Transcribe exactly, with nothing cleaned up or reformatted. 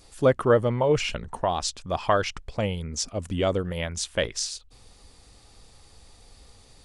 flicker of emotion crossed the harsh planes of the other man's face.